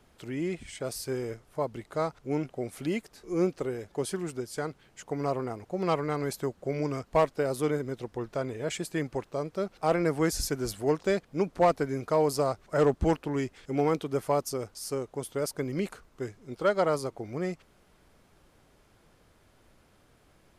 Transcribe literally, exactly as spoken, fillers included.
trăi și a se fabrica un conflict între Consiliul Județean și Comuna Runeanu. Comuna Runeanu este o comună parte a zonei metropolitane Iași, este importantă, are nevoie să se dezvolte, nu poate din cauza aeroportului în momentul de față să construiască nimic pe întreaga rază a comunei.